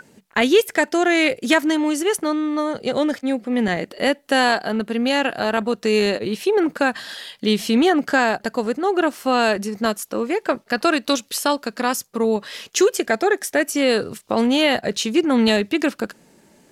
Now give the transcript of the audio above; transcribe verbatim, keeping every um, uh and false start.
А есть, которые явно ему известны, но он их не упоминает. Это, например, работы Ефименко или Ефименко, такого этнографа девятнадцатого века, который тоже писал как раз про чути, который, кстати, вполне очевидно, у меня эпиграф как